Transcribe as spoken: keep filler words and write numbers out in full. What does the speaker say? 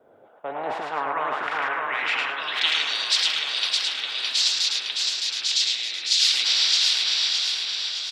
And this is our right.